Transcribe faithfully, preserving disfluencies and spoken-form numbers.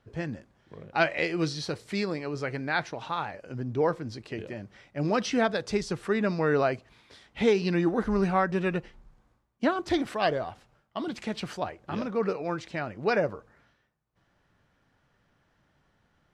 independent. Right. I, it was just a feeling. It was like a natural high of endorphins that kicked yeah. in. And once you have that taste of freedom where you're like, hey, you know, you're working really hard. Da, da, da. You know, I'm taking Friday off. I'm going to catch a flight. I'm yeah. going to go to Orange County, whatever.